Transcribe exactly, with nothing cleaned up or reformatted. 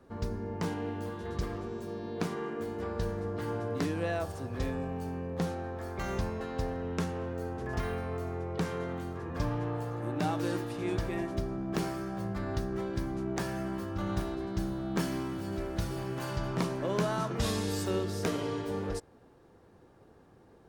Your afternoon, and I've been puking. Oh, I move so slow.